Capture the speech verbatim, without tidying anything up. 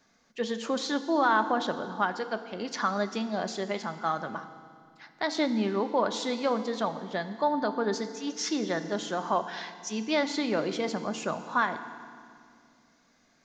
就是出事故啊或什么的话，这个赔偿的金额是非常高的嘛。但是你如果是用这种人工的或者是机器人的时候，即便是有一些什么损坏，